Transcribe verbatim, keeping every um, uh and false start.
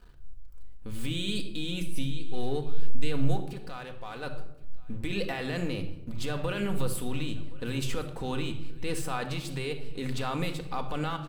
V E C ओ दे मुख्य कार्यपालक Bill Allen ने जबरन वसूली, रिश्वतखोरी ते साजिश दे इल्जामें च अपना